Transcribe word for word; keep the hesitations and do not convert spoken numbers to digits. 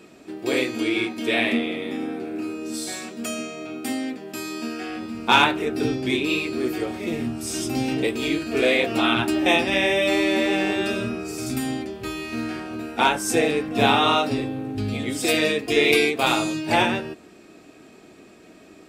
when we dance. I get the beat with your hips, and you play my hands. I said, darling, you said, babe, I'm happy.